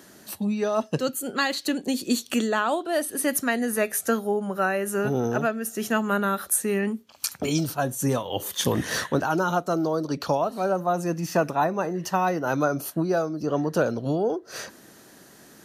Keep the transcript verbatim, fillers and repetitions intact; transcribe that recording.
Frühjahr. Dutzendmal stimmt nicht. Ich glaube, es ist jetzt meine sechste Rom-Reise. Mhm. Aber müsste ich nochmal nachzählen. Jedenfalls sehr oft schon. Und Anna hat dann einen neuen Rekord, weil dann war sie ja dieses Jahr dreimal in Italien. Einmal im Frühjahr mit ihrer Mutter in Rom.